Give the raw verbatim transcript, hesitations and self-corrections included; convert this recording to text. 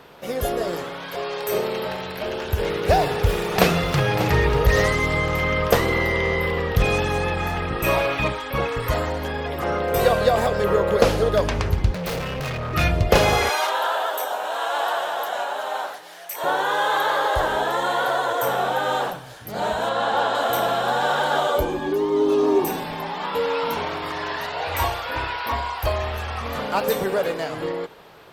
His name. Hey. Y'all, y'all help me real quick. Here we go. I think we're ready now.